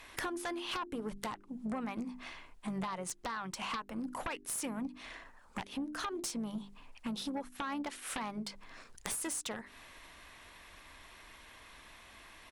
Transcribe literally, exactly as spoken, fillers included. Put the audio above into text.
becomes unhappy with that woman, and that is bound to happen quite soon, let him come to me, and he will find a friend, a sister,